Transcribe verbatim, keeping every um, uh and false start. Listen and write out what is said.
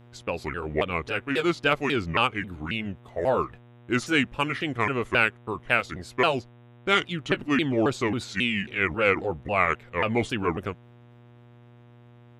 Spellslinger one oh deck, but yeah, this definitely is not a green card. This is a punishing kind of effect for casting spells that you typically more so see in red or black, uh, mostly red when it comes